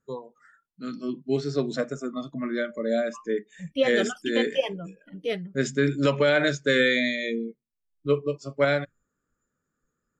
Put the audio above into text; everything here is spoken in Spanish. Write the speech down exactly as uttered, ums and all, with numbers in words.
o los, los buses o busetas, no sé cómo le llaman por allá, este, entiendo, este, no, sí te entiendo, entiendo. Este, lo puedan, este, lo, lo, se puedan